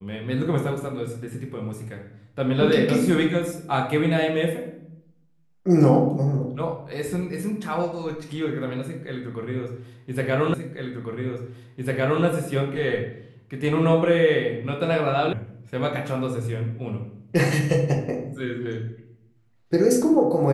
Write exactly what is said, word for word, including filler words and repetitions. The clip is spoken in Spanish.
Me, me- es lo que me está gustando de, ese de ese tipo de música. También la ¿Qué, de, no sé si qué? ubicas a Kevin A M F. No, no, no. No, es un, es un chavo chiquillo que también hace electrocorridos. Y sacaron unas electrocorridos. Y sacaron una sesión que, que tiene un nombre no tan agradable. Se llama Cachondo Sesión uno. Sí, sí. Pero es como, como